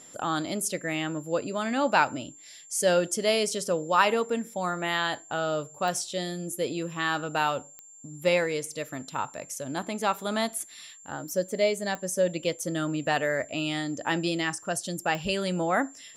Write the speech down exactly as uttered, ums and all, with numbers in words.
on Instagram of what you want to know about me. So today is just a wide open format of questions that you have about various different topics. So nothing's off limits. Um, so today's an episode to get to know me better. And I'm being asked questions by Haley Moore,